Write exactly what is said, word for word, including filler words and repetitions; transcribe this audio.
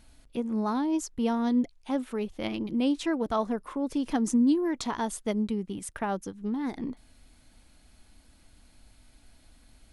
It lies beyond everything. Nature, with all her cruelty, comes nearer to us than do these crowds of men.